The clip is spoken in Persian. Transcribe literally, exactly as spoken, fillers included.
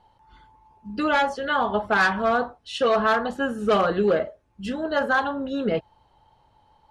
دور از جون آقا فرهاد، شوهر مثل زالوئه، جون زن رو میمه.